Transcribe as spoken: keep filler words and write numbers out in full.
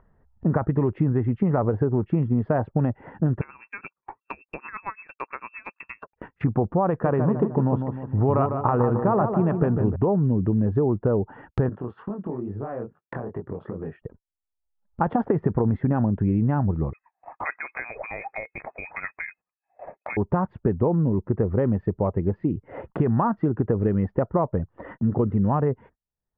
În capitolul cincizeci și cinci, la versetul cinci din Isaia spune: între și popoare care nu te cunosc vor alerga la tine pentru Domnul Dumnezeul tău, pentru Sfântul lui Israel care te proslăvește. Aceasta este promisiunea mântuirii neamurilor. Căutați pe Domnul câte vreme se poate găsi, chemați-l câte vreme este aproape. În continuare,